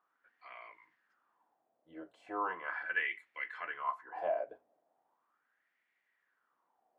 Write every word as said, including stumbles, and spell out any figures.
um, you're curing a headache by cutting off your head.